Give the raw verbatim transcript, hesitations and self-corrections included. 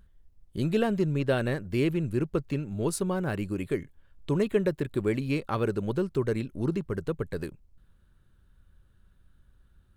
இங்கிலாந்தின் மீதான தேவின் விருப்பத்தின் மோசமான அறிகுறிகள் துணைக் கண்டத்திற்கு வெளியே அவரது முதல் தொடரில் உறுதிப்படுத்தப்பட்டது.